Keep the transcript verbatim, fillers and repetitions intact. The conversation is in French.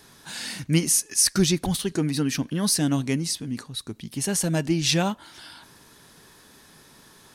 Mais ce que j'ai construit comme vision du champignon, c'est un organisme microscopique. Et ça, ça m'a déjà